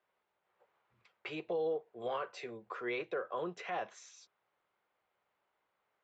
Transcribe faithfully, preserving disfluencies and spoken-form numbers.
People want to create their own tests